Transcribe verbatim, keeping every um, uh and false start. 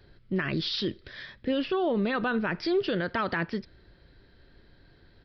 哪一世。比如说我没有办法精准的到达自己